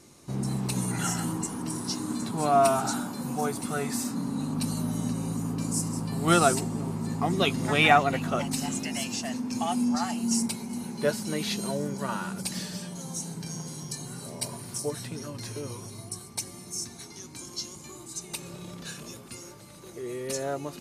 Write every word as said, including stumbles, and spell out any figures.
to uh, boy's place. We're like, I'm like way out in the cut. Destination on right. Destination on right. fourteen oh two. Yeah, must